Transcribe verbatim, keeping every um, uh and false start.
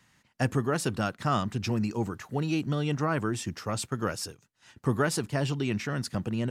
At Progressive dot com to join the over twenty-eight million drivers who trust Progressive. Progressive Casualty Insurance Company and